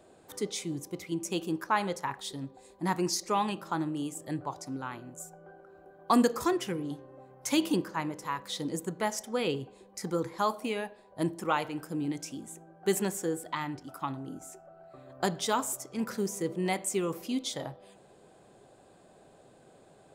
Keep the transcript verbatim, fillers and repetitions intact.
to choose between taking climate action and having strong economies and bottom lines. On the contrary, taking climate action is the best way to build healthier and thriving communities, businesses, and economies. A just, inclusive, net zero future